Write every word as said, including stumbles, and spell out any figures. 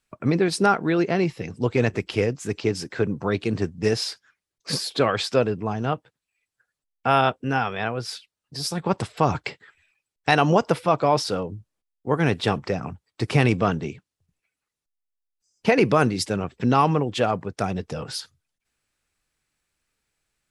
I mean, there's not really anything. Looking at the kids, the kids that couldn't break into this star-studded lineup. Uh, no, man, I was just like, what the fuck? And I'm what the fuck also. We're going to jump down to Kenny Bundy. Kenny Bundy's done a phenomenal job with Dynados.